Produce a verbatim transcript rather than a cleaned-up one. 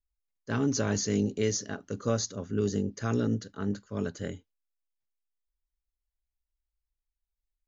Downsizing is at the cost of losing talent and quality.